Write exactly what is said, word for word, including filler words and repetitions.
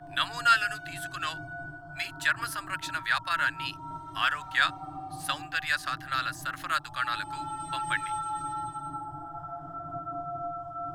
నమూనాలను తీసుకునో మీ చర్మ సంరక్షణ వ్యాపారాన్ని ఆరోగ్య, సౌందర్య సాధనాల సరఫరా దుకాణాలకు పంపండి.